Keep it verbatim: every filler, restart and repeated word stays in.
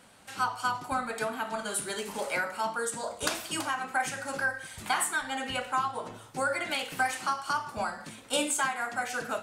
pop popcorn but don't have one of those really cool air poppers? Well, if you have a pressure cooker, that's not going to be a problem. We're going to make fresh pop popcorn inside our pressure cooker.